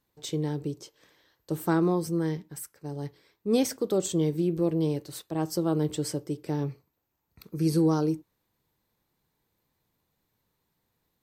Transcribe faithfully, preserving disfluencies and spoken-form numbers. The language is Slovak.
Začína byť to famózne a skvelé. Neskutočne výborne je to spracované, čo sa týka vizuality.